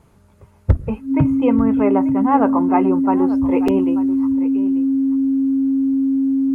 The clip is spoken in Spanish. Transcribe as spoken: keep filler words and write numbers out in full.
Especie muy relacionada con Galium palustre L.